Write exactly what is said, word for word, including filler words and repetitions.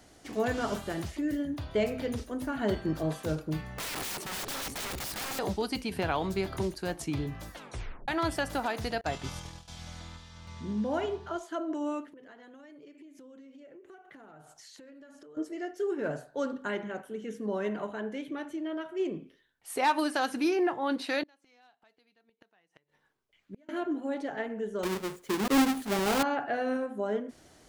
Träume auf dein Fühlen, Denken und Verhalten auswirken. Um positive Raumwirkung zu erzielen. Wir freuen uns, dass du heute dabei bist. Moin aus Hamburg mit einer neuen Episode hier im Podcast. Schön, dass du uns wieder zuhörst. Und ein herzliches Moin auch an dich, Martina, nach Wien. Servus aus Wien und schön, dass ihr heute wieder mit dabei seid. Wir haben heute ein besonderes Thema und zwar äh, wollen